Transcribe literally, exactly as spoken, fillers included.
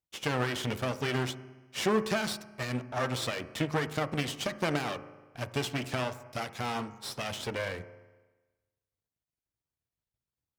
generation of health leaders, SureTest and Artisight, two great companies. Check them out at thisweekhealth dot com slash today.